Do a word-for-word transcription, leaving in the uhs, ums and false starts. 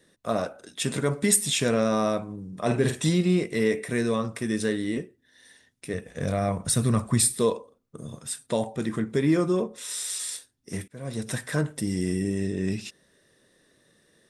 Allora, centrocampisti c'era mh, Albertini e credo anche Desailly, che era stato un acquisto eh, top di quel periodo. E però gli attaccanti.